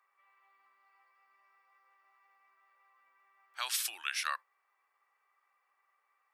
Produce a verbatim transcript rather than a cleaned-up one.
How foolish are